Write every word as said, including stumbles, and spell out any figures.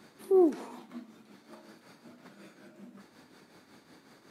Whew.